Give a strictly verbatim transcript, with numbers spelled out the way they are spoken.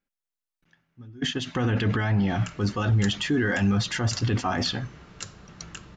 Malusia's brother Dobranya was Vladimir's tutor and most trusted advisor.